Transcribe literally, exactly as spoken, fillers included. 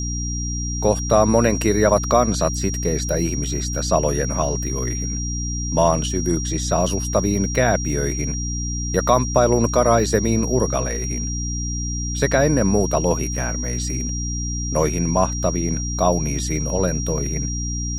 Kohtaa monenkirjavat kansat sitkeistä ihmisistä salojen haltioihin, maan syvyyksissä asustaviin kääpiöihin ja kamppailun karaisemiin urgaleihin, sekä ennen muuta lohikäärmeisiin, noihin mahtaviin, kauniisiin olentoihin,